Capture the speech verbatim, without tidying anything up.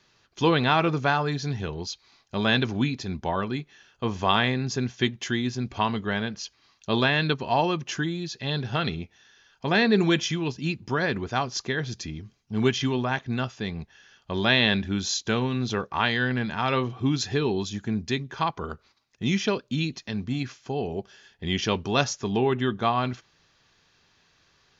Flowing out of the valleys and hills, a land of wheat and barley, of vines and fig trees and pomegranates, a land of olive trees and honey, a land in which you will eat bread without scarcity, in which you will lack nothing, a land whose stones are iron and out of whose hills you can dig copper. And you shall eat and be full, and you shall bless the Lord your God